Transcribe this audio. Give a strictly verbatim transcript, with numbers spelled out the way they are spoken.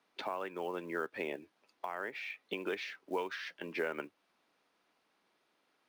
entirely Northern European: Irish, English, Welsh and German.